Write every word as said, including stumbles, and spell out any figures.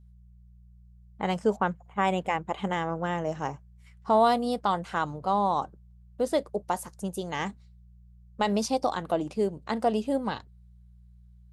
อันนั้นคือความท้าทายในการพัฒนามากๆเลยค่ะ เพราะว่านี่ตอนทำก็รู้สึกอุปสรรคจริงๆนะ มันไม่ใช่ตัวอัลกอริทึมอัลกอริทึมอะ